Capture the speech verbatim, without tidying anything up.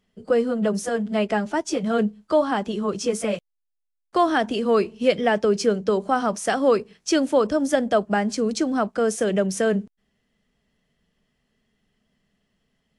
quê hương Đồng Sơn ngày càng phát triển hơn, cô Hà Thị Hội chia sẻ. Cô Hà Thị Hội hiện là tổ trưởng tổ khoa học xã hội, trường phổ thông dân tộc bán trú trung học cơ sở Đồng Sơn.